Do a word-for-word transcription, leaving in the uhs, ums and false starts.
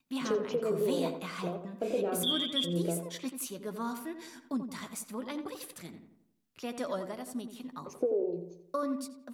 Wir haben ein Kuvert erhalten. Es wurde durch diesen Schlitz hier geworfen und da ist wohl ein Brief drin. Klärte Olga das Mädchen auf. Und